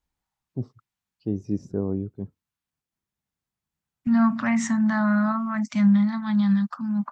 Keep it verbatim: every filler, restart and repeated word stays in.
¿Qué hiciste hoy o qué? No, pues andaba volteando en la mañana como